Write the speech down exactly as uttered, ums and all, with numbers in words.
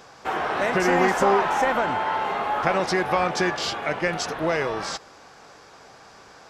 Pretty lethal. Seven. Penalty advantage against Wales.